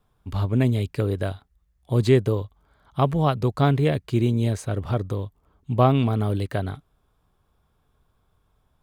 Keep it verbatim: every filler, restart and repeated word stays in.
ᱵᱷᱟᱵᱽᱱᱟᱧ ᱟᱹᱭᱠᱟᱹᱣ ᱮᱫᱟ ᱚᱡᱮ ᱫᱚ ᱟᱵᱚᱣᱟᱜ ᱫᱳᱠᱟᱱ ᱨᱮᱭᱟᱜ ᱠᱤᱨᱤᱧᱤᱭᱟᱹ ᱥᱟᱨᱵᱷᱟᱨ ᱫᱚ ᱵᱟᱝ ᱢᱟᱱᱟᱣ ᱞᱮᱠᱟᱱᱟᱜ ᱾